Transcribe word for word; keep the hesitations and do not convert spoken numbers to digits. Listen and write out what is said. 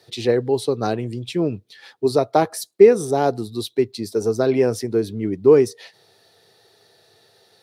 Jair Bolsonaro em vinte e um. Os ataques pesados dos petistas às alianças em dois mil e dois